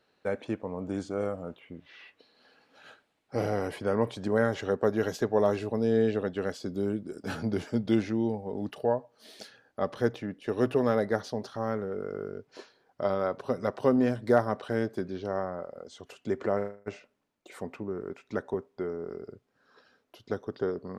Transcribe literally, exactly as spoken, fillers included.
à pied pendant des heures, tu, euh, finalement tu te dis ouais, j'aurais pas dû rester pour la journée, j'aurais dû rester deux, deux, deux jours ou trois. Après tu, tu retournes à la gare centrale, euh, à la, pre- la première gare après, tu es déjà sur toutes les plages qui font tout le, toute la côte, de- toute la côte euh,